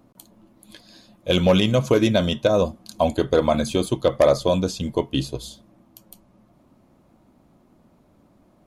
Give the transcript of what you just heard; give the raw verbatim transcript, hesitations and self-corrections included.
El molino fue dinamitado, aunque permaneció su caparazón de cinco pisos.